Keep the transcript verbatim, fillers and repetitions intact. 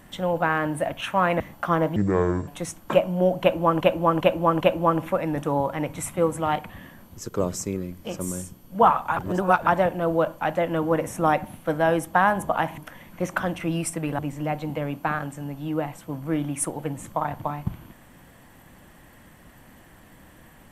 bands that are trying to kind of, you know, just get more, get one, get one, get one, get one foot in the door, and it just feels like it's a glass ceiling somewhere. Well, I, I don't know what I don't know what it's like for those bands, but I, this country used to be like these legendary bands, and the U S were really sort of inspired by